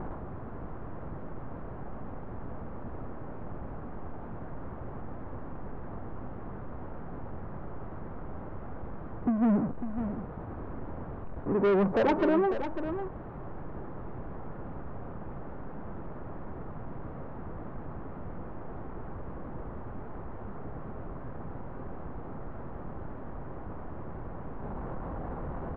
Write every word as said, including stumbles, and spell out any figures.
¿Te gustó la crema?